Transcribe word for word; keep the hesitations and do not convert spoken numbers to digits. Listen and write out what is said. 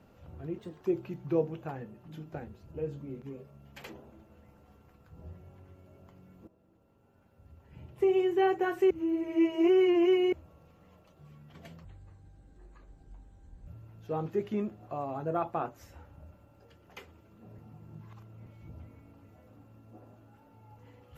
I need to take it double time, two times. Let's go again. Things that I see. So I'm taking uh, another part.